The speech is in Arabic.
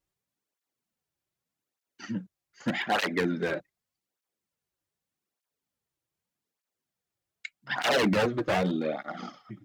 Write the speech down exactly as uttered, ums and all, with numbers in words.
حاجة ده حرق الجهاز بتاع ال